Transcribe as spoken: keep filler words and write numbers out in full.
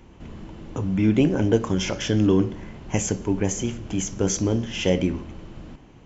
A building under construction loan has a progressive disbursement schedule.